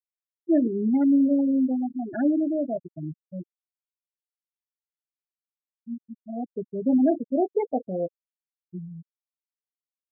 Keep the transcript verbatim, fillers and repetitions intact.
特に南のインドの方、アイルベーダーとかもそう。なんか流行ってて、でもなんかそれってやっぱこう、うん、